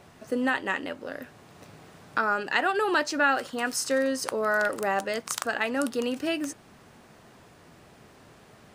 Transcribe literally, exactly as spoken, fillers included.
with a nut nut nibbler. Um, I don't know much about hamsters or rabbits, but I know guinea pigs